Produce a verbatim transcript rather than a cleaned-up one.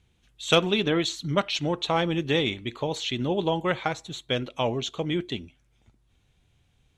Suddenly there is much more time in the day because she no longer has to spend hours commuting.